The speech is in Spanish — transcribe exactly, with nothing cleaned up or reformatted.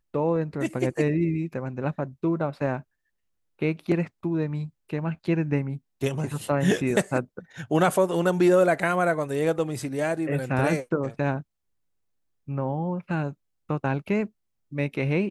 todo dentro del paquete de Didi, te mandé la factura, o sea, ¿qué quieres tú de mí? ¿Qué más quieres de mí? ¿Qué Si más? eso está vencido, exacto. Una foto, un video de la cámara cuando llega al domiciliario y me la entrega. Exacto, o sea, no, o sea, total que me quejé